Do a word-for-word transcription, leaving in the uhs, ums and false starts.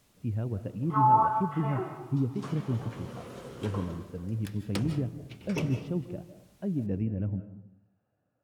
فيها وتأييدها وحفظها هي فكرة صحيحة، وهو ما يسميه ابن تيمية أهل الشوكة، أي الذين لهم